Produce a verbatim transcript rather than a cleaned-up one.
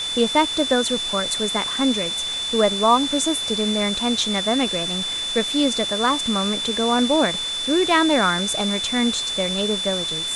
The effect of those reports was that hundreds, who had long persisted in their intention of emigrating, refused at the last moment to go on board, threw down their arms, and returned to their native villages.